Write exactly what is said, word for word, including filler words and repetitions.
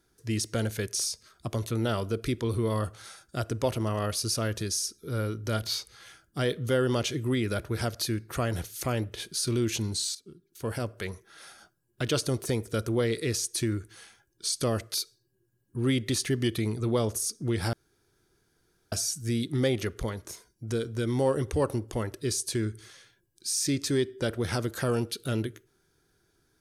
these benefits up until now, the people who are at the bottom of our societies, uh, that I very much agree that we have to try and find solutions for helping. I just don't think that the way is to start redistributing the wealth we have as the major point. The, the more important point is to see to it that we have a current and